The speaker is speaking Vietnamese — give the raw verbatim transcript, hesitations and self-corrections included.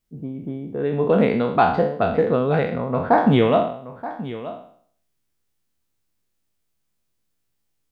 thì thì tôi thấy mối quan hệ nó bản chất bản chất của mối quan hệ nó nó khác nhiều lắm, nó khác nhiều lắm.